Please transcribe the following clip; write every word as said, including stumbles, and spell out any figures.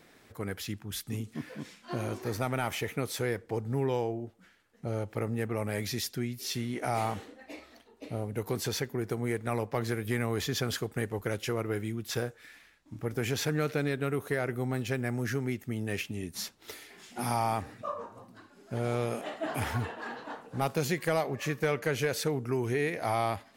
jako nepřípustný. To znamená, všechno, co je pod nulou, pro mě bylo neexistující a dokonce se kvůli tomu jednalo pak s rodinou, jestli jsem schopný pokračovat ve výuce, protože jsem měl ten jednoduchý argument, že nemůžu mít míň než nic. A na to říkala učitelka, že jsou dluhy a